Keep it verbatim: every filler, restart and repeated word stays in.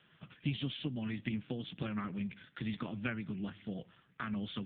he's just someone who's been forced to play on right wing because he's got a very good left foot and also